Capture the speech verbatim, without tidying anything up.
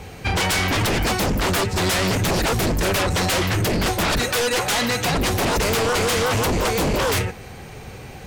तेरे